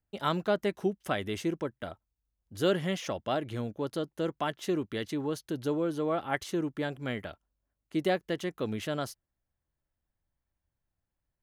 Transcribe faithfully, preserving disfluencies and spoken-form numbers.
आमकां तें खूब फायदेशीर पडटा. जर हें शॉपार घेवंक वचत तर पांचशें रुपयाची वस्त जवळ जवळ आठशें रुपयांक मेळटा. कित्याक तेचें कमिशन आस